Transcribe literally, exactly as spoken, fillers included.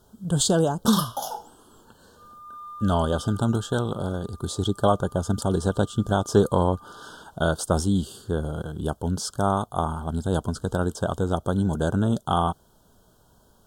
došel jak? No, já jsem tam došel, jak už jsi říkala, tak já jsem psal disertační práci o vztazích Japonska a hlavně té japonské tradice a té západní moderny a